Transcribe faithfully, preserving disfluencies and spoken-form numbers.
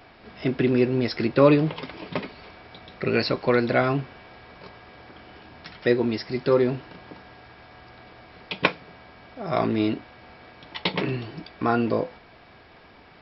imprimir mi escritorio. Regreso a CorelDRAW, pego mi escritorio, a mi, mando